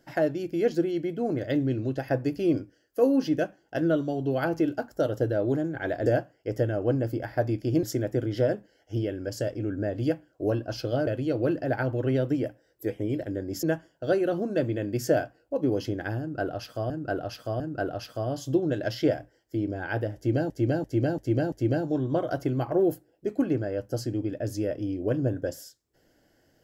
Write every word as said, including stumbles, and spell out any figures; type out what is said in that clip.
الحديث يجري بدون علم المتحدثين، فوجد أن الموضوعات الأكثر تداولا على ألا يتناولن في أحاديثهن سنة الرجال هي المسائل المالية والأشغال والألعاب الرياضية، في حين أن النساء غيرهن من النساء، وبوجه عام الأشخاص الأشخاص الأشخاص دون الأشياء، فيما عدا اهتمام اهتمام اهتمام اهتمام اهتمام المرأة المعروف بكل ما يتصل بالأزياء والملبس.